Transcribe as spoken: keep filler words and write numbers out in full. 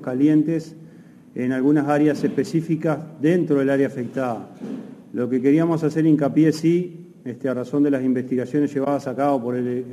calientes en algunas áreas específicas dentro del área afectada. Lo que queríamos hacer hincapié, sí, este, a razón de las investigaciones llevadas a cabo por el